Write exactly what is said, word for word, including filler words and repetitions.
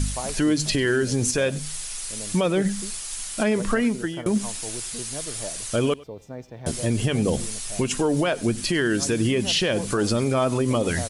through his tears and said, "Mother, I am praying for you." I looked and hymnal, which were wet with tears that he had shed for his ungodly mother.